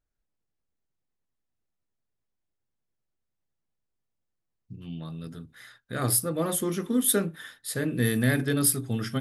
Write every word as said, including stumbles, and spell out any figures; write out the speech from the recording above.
Hmm, anladım. Ya aslında bana soracak olursan sen e, nerede nasıl konuşma